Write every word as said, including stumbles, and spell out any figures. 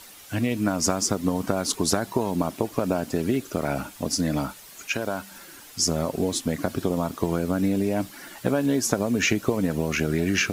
Hneď na zásadnú otázku, za koho ma pokladáte vy, ktorá odznela včera z ôsmej kapitoly Markovho evanjelia, evanjelista veľmi šikovne vložil Ježišov